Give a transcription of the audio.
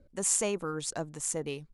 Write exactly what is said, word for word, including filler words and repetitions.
the savers of the city.